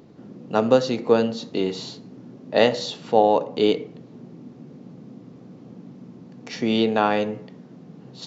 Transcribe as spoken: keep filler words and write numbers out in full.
Number sequence IS S four eight three nine